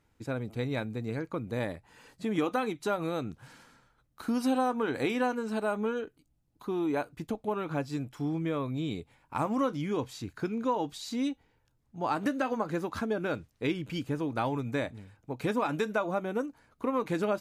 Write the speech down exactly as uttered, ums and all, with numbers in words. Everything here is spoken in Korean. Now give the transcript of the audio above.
이 사람이 되니 안 되니 할 건데 지금 여당 입장은 그 사람을 A라는 사람을 그 비토권을 가진 두 명이 아무런 이유 없이 근거 없이 뭐 안 된다고만 계속 하면은 A, B 계속 나오는데 네. 뭐 계속 안 된다고 하면은 그러면 개정할